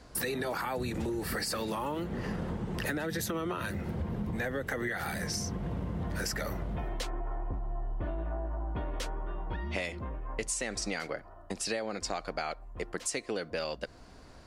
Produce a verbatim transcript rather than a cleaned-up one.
They know how we move for so long, and that was just on my mind. Never cover your eyes. Let's go. Hey, it's Samson Nyangwe, and today I want to talk about a particular bill that